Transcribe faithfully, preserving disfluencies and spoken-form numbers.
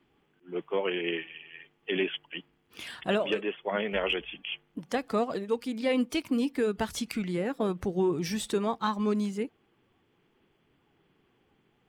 le corps et, et l'esprit. Alors, il y a des soins énergétiques. D'accord. Donc, il y a une technique particulière pour justement harmoniser ?